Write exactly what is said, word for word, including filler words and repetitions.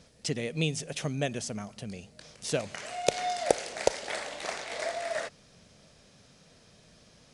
today. It means a tremendous amount to me. So.